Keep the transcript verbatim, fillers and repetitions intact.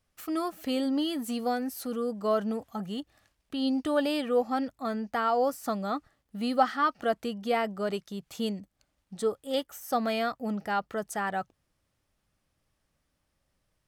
आफ्नो फिल्मी जीवन सुरु गर्नुअघि पिन्टोले रोहन अन्ताओसँग विवाह प्रतिज्ञा गरेकी थिइन्, जो एक समय उनका प्रचारक।